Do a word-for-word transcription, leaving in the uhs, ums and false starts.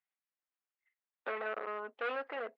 Pero te digo que